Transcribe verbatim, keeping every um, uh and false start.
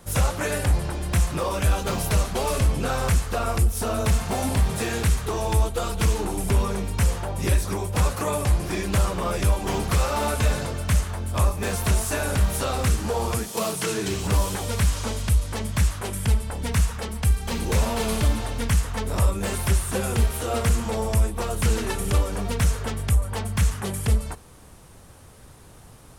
Запрет, но рядом с тобой на танцах будет кто-то другой. Есть группа крови на моем рукаве, а вместо сердца мой позывной. А вместо сердца мой позывной.